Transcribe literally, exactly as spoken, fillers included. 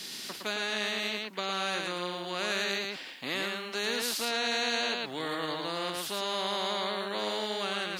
faint by the way in this sad world of sorrow and